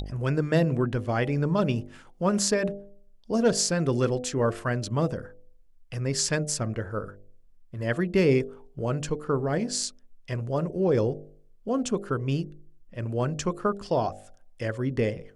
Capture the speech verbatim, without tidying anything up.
And when the men were dividing the money, one said, "Let us send a little to our friend's mother." And they sent some to her. And every day one took her rice, and one oil, one took her meat, and one took her cloth every day.